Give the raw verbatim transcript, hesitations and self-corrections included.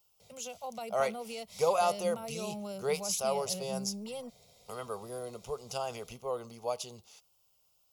że obaj panowie Go out there, mają be great Star Wars fans. Remember, we're in an important time here. People are going to be watching